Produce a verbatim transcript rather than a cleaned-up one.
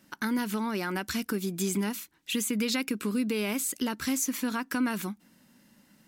Un avant et un après covid dix-neuf, je sais déjà que pour U B S, l'après se fera comme avant.